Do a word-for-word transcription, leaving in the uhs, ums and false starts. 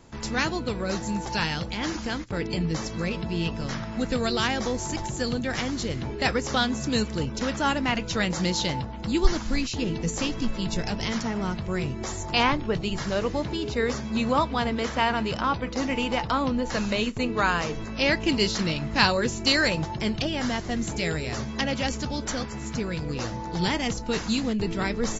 Travel the roads in style and comfort in this great vehicle with a reliable six-cylinder engine that responds smoothly to its automatic transmission. You will appreciate the safety feature of anti-lock brakes. And with these notable features, you won't want to miss out on the opportunity to own this amazing ride. Air conditioning, power steering, an A M F M stereo, an adjustable tilt steering wheel. Let us put you in the driver's